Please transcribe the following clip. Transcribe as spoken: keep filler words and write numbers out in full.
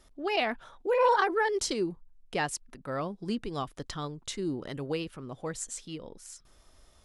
Where? Where'll I run to?" gasped the girl, leaping off the tongue too and away from the horse's heels.